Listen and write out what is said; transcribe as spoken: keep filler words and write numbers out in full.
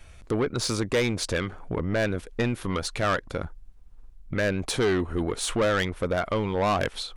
The witnesses against him were men of infamous character, men too who were swearing for their own lives.